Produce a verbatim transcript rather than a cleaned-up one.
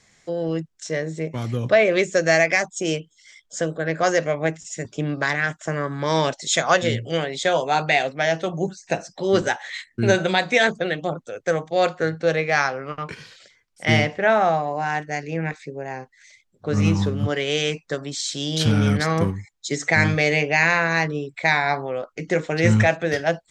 Puccia, sì. Vado. Poi ho visto da ragazzi, sono quelle cose proprio che ti, se- ti imbarazzano a morte. Cioè, oggi Sì, uno dice, oh, vabbè, ho sbagliato busta, sì, scusa, sì, No, domattina te ne porto- te lo porto il tuo regalo, no? sì. Eh, però, guarda, lì una figura No, così sul no, muretto, vicini, no? certo, Ci scambia i certo, regali, cavolo, e tiro fuori le certo. scarpe della